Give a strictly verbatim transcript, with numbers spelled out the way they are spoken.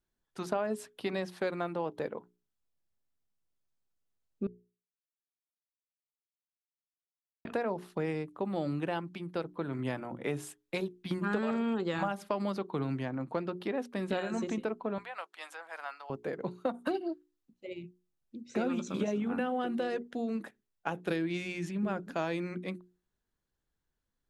¿Tú sabes quién es Fernando Botero? Botero fue como un gran pintor colombiano. Es el pintor Ah, ya, más famoso colombiano. Cuando quieras pensar ya, en un sí, sí. pintor colombiano, piensa en Fernando Botero. Sí, sí, me Gaby, lo y me hay una sonaba. banda de punk atrevidísima Ujú. acá en, en